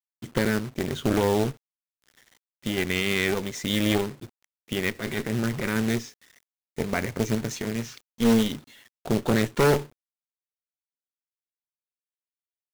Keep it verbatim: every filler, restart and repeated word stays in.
Instagram, tiene su logo, tiene domicilio, tiene paquetes más grandes en varias presentaciones, y con, con esto